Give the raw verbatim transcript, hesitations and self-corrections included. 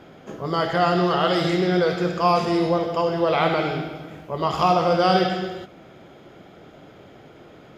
وما كانوا عليه من الاعتقاد والقول والعمل، وما خالف ذلك